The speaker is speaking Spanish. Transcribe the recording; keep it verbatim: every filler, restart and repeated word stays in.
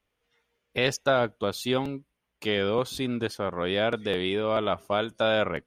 Esta actuación quedó sin desarrollar debido a la falta de recursos.